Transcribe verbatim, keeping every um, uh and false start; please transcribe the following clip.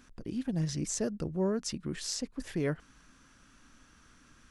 But even as he said the words, he grew sick with fear.